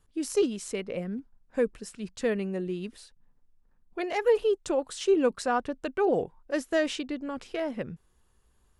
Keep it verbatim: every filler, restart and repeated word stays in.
You see, said Em, hopelessly turning the leaves, whenever he talks she looks out at the door, as though she did not hear him.